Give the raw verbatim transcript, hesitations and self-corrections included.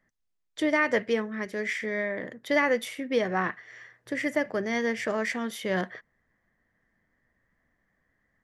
最大的变化就是最大的区别吧，就是在国内的时候上学